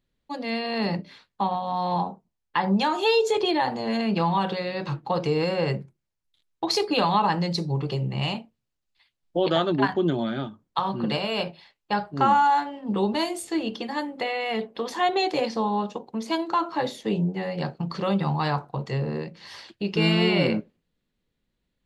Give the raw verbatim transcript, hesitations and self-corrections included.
는 어, 안녕 헤이즐이라는 영화를 봤거든. 혹시 그 영화 봤는지 모르겠네. 어, 나는 못 약간, 본 영화야. 아, 음, 그래. 음, 약간 로맨스이긴 한데 또 삶에 대해서 조금 생각할 수 있는 약간 그런 영화였거든. 이게 음,